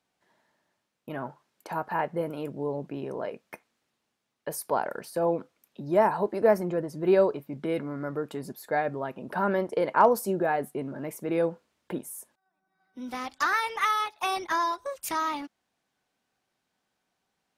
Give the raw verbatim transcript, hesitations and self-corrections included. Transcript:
you know, top hat, then it will be like a splatter. So yeah, I hope you guys enjoyed this video. If you did, remember to subscribe, like, and comment, and I will see you guys in my next video. Peace. That I'm at an all time